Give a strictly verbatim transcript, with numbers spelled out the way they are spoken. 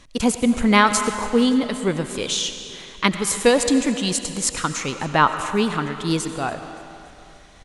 It has been pronounced the Queen of River Fish and was first introduced to this country about three hundred years ago.